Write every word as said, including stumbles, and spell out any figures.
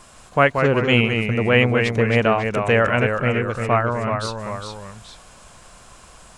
quite clear to me from the way in which they made off that they are unacquainted with firearms.